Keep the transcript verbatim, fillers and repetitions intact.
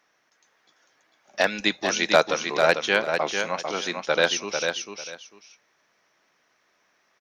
Hem dipositat en l'oratge els nostres interessos